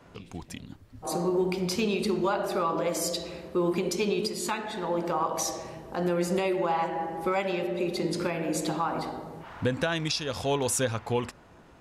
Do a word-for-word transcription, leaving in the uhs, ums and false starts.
Putin. So we will continue to work through our list, we will continue to sanction oligarchs, and there is nowhere for any of Putin's cronies to hide. בינתיים מי שיכול עושה הכל